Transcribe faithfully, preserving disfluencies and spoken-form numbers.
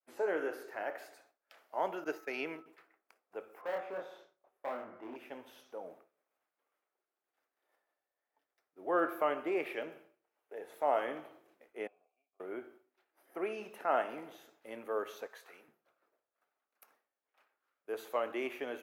Consider this text under the theme, the precious foundation stone. The word foundation is found in Hebrew three times in verse sixteen. This foundation is